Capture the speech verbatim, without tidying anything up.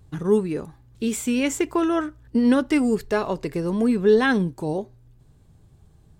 rubio. Y si ese color no te gusta o te quedó muy blanco,